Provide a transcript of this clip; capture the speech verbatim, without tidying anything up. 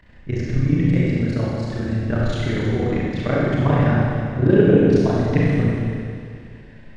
is communicating results to an industrial audience, right? Which might have a little bit of a slightly different